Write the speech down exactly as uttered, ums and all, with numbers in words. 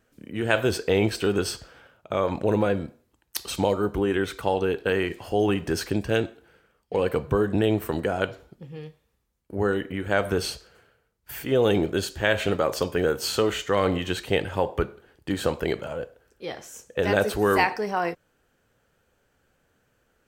you have this angst or this, um, one of my small group leaders called it a holy discontent or like a burdening from God, mm-hmm. where you have this feeling, this passion about something that's so strong you just can't help but do something about it. Yes. And that's, that's where exactly how I